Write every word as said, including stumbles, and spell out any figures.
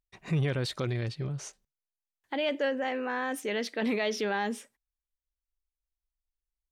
よろしくお願いします。ありがとうございます。よろしくお願いします。